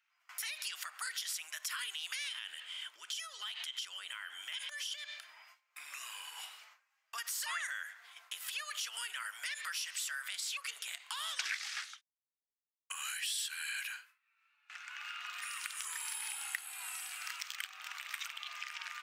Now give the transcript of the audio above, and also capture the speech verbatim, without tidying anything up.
Thank you for purchasing the Tiny Man. Would you like to join our membership? No. But sir, if you join our membership service, you can get all of... I said... no.